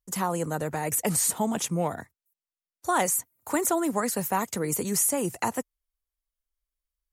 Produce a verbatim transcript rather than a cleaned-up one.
Italian leather bags, and so much more. Plus, Quince only works with factories that use safe, ethical...